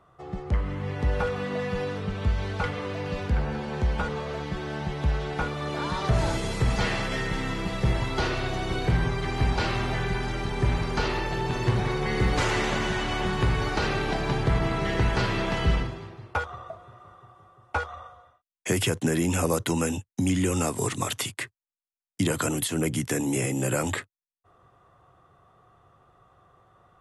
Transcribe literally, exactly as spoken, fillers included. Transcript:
Հեքիաթներին հավատում են միլիոնավոր մարդիկ։ Իրականությունը գիտեն միայն նրանք,